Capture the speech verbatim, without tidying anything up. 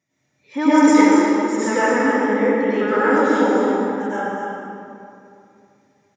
Hillsdale is governed under the Borough form of